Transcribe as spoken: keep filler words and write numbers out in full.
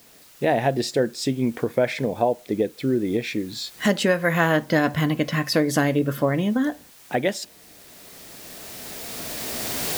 yeah, I had to start seeking professional help to get through the issues. Had you ever had uh, panic attacks or anxiety before any of that? I guess